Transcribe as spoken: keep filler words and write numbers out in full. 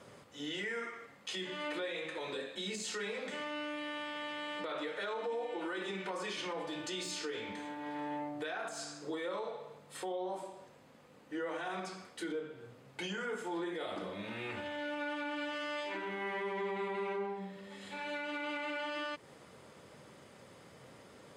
You keep playing on the E string, but your elbow already in position of the D string. That will follow your hand to the beautiful legato. Mm.